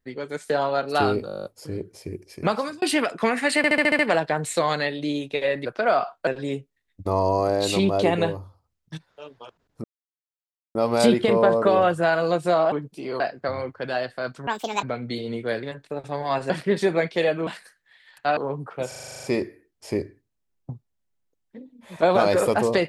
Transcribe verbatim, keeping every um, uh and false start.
di cosa stiamo Sì, parlando. sì, sì, sì, Ma come sì. faceva, come faceva la canzone lì che però lì No, eh, non me la chicken ricordo. Non me la chicken ricordo. qualcosa, non lo so. Oddio. Beh, comunque dai, fa proprio i bambini quelli, è diventata famosa, è piaciuto anche agli adulti. Ah, comunque. Sì, sì. Ma- No, ma- è stato... Aspetta.